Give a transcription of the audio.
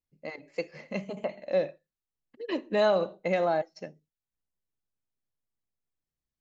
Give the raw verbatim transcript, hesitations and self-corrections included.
É, que você... Não, relaxa.